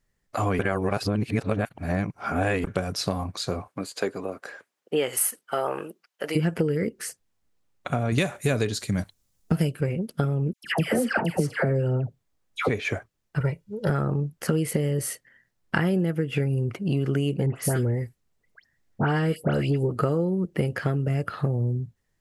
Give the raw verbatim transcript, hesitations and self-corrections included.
Oh yeah, wrestling. Hey, bad song. So let's take a look. Yes. Um, do you have the lyrics? Uh, yeah, yeah, they just came in. Okay, great. Um, I guess I can start it off. Okay, sure. All right. Um, so he says, I never dreamed you'd leave in summer. I thought you would go, then come back home.